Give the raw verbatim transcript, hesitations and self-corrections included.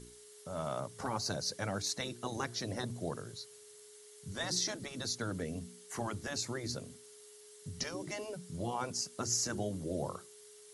uh, process at our state election headquarters. This should be disturbing for this reason. Dugin wants a civil war.